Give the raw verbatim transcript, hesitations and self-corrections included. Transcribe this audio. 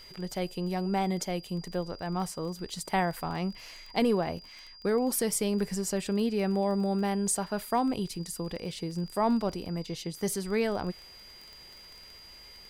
People are taking, young men are taking to build up their muscles, which is terrifying. Anyway, we're also seeing, because of social media, more and more men suffer from eating disorder issues and from body image issues. This is real, and we